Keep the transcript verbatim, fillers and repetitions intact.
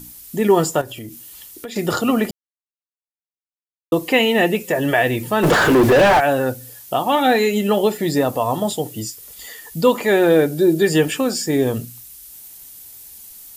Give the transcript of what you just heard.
ديروا ان ستاتيو باش يدخلوا لك. دونك كاين هذيك تاع المعرفه ندخلوا كاع alors ils l'ont refusé apparemment son fils. Donc euh, deux, deuxième chose c'est